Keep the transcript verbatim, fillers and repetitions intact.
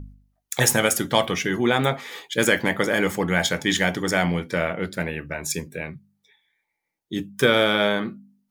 Ezt neveztük tartós hőhullámnak, és ezeknek az előfordulását vizsgáltuk az elmúlt ötven évben szintén. Itt